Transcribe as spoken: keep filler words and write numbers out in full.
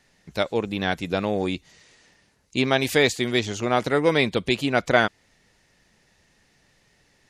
ordinati da noi. Il Manifesto invece su un altro argomento, Pechino a Trump.